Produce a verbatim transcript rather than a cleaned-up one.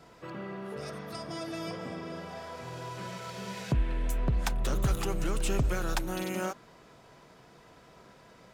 Так как люблю тебя, родная.